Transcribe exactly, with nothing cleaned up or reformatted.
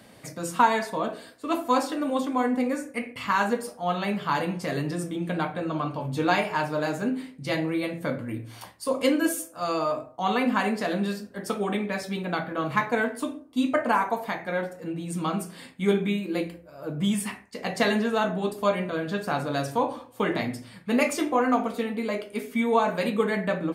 Express hires for. So the first and the most important thing is it has its online hiring challenges being conducted in the month of July as well as in January and February. So in this uh, online hiring challenges, it's a coding test being conducted on HackerEarth. So keep a track of HackerEarth in these months. You will be like uh, these ch challenges are both for internships as well as for full times. The next important opportunity, like if you are very good at development,